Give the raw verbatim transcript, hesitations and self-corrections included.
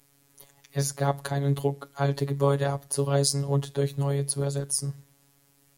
Es gab keinen Druck, alte Gebäude abzureißen und durch neue zu ersetzen.